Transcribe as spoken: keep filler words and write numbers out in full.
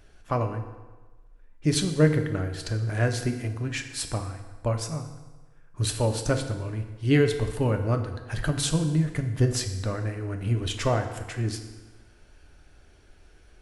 Following, he soon recognized him as the English spy Barsad, whose false testimony years before in London had come so near convincing Darnay when he was tried for treason.